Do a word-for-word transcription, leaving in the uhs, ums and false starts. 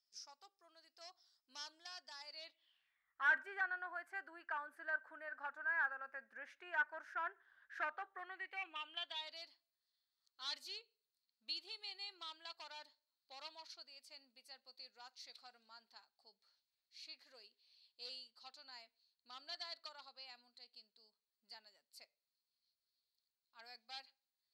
শতপ্রণোদিত মামলা দায়েরের আর্জি জানানো হয়েছে। দুই কাউন্সিলর খুনের ঘটনায় আদালতের দৃষ্টি আকর্ষণ। শতপ্রণোদিত মামলা দায়েরের আর্জি বিধি মেনে মামলা করার পরামর্শ দিয়েছেন বিচারপতি রাজশেখর মান্থা। খুব শীঘ্রই এই ঘটনায় মামলা দায়ের করা হবে এমনটাই কিন্তু জানা যাচ্ছে। আরো একবার